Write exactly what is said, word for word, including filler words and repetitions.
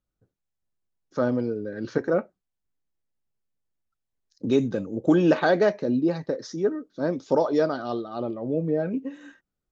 فاهم ال- الفكره؟ جدا، وكل حاجه كان ليها تاثير، فاهم؟ في رايي انا على على العموم يعني.